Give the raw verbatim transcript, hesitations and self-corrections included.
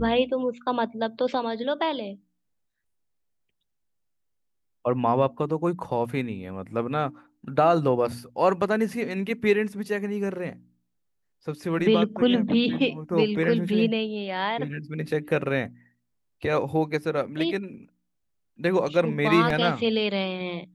भाई तुम उसका मतलब तो समझ लो पहले। और माँ बाप का तो कोई खौफ ही नहीं है, मतलब ना, डाल दो बस। और पता नहीं सी इनके पेरेंट्स भी चेक नहीं कर रहे हैं। सबसे बड़ी बात तो ये बिल्कुल है, भी पे- वो तो पेरेंट्स बिल्कुल भी भी नहीं है यार। पेरेंट्स भी नहीं चेक कर रहे हैं क्या हो कैसे रहा, भाई लेकिन देखो अगर मेरी छुपा है ना। कैसे ले रहे हैं।